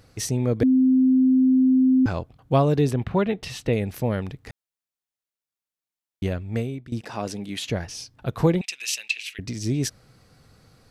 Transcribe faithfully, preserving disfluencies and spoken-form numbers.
seem a bit help. While it is important to stay informed, may be causing you stress. According to the Centers for Disease